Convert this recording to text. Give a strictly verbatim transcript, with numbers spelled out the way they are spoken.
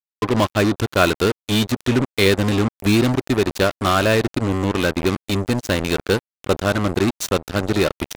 മഹായുദ്ധകാലത്ത് ഈജിപ്തിലും ഏദനിലും വീരമൃത്യു വരിച്ച നാലായിരത്തി മുന്നൂറിലധികം ഇന്ത്യൻ സൈനികർക്ക് പ്രധാനമന്ത്രി ശ്രദ്ധാഞ്ജലി അർപ്പിച്ചു.